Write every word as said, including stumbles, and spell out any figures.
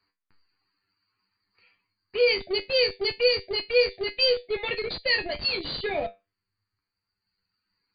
Песня, песня, песня, песня, песня Моргенштерна и еще.